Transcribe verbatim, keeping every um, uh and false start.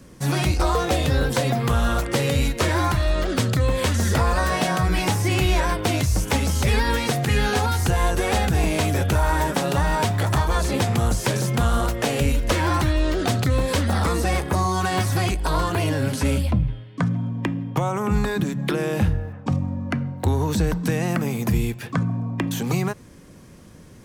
palun nüüd ütle, kuhu see tee meid viib, su nime